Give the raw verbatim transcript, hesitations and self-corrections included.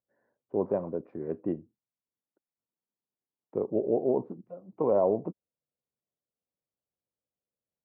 做这样的决定。对，我我我对啊，我不